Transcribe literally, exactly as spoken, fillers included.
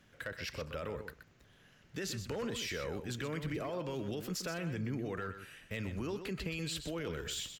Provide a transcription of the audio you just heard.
cartridge club dot org. This bonus show is going to be all about Wolfenstein: The New Order and will contain spoilers.